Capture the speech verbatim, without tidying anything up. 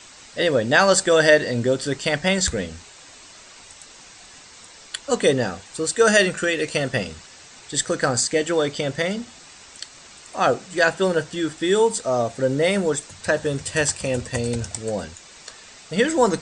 Anyway, now let's go ahead and go to the campaign screen. Okay, now, so let's go ahead and create a campaign. Just click on schedule a campaign. Alright, you gotta fill in a few fields. Uh, for the name, we'll type in test campaign one. And here's one of the